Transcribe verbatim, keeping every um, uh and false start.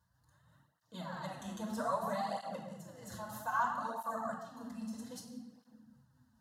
Ja, en ik, ik heb het erover, hè. Het, het gaat vaak over artikel drieëntwintig is